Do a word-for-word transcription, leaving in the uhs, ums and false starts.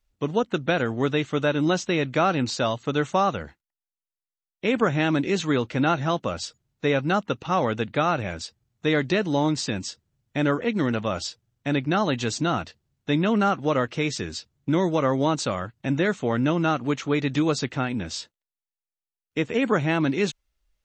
but what the better were they for that unless they had God himself for their father? Abraham and Israel cannot help us, they have not the power that God has, they are dead long since, and are ignorant of us, and acknowledge us not, they know not what our case is, nor what our wants are, and therefore know not which way to do us a kindness. If Abraham and Israel